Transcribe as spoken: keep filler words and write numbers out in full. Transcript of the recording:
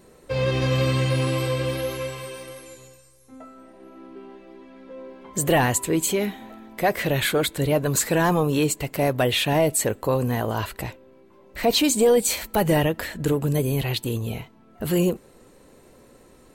Здравствуйте! Как хорошо, что рядом с храмом есть такая большая церковная лавка. Хочу сделать подарок другу на день рождения. Вы